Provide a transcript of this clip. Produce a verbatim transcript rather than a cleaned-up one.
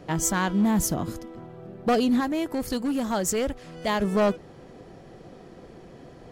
اثر نساخت. با این همه گفتگوی حاضر در واقع